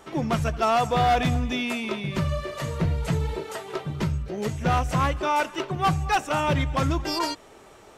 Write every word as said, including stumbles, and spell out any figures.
కుమసకాబారింది ఊట్ల సాయి కార్తిక్ ఒక్కసారి పలుకు